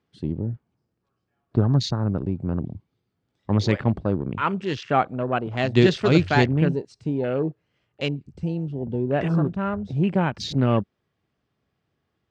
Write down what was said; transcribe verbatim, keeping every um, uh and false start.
receiver. Dude, I'm gonna sign him at league minimum. I'm gonna say, Wait, come play with me. I'm just shocked nobody has, Dude, just for the fact because it's T O, and teams will do that Dude, sometimes. He got snubbed